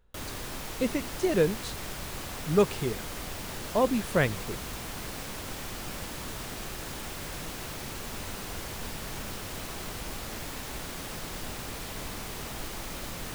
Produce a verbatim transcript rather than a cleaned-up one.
If it didn't, look here. I'll be frank with